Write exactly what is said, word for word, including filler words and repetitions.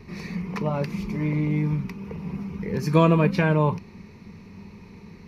live stream. It's going on my channel.